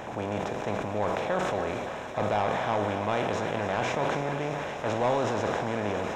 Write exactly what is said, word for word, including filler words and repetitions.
We need to think more carefully about how we might, as an international community, as well as as a community of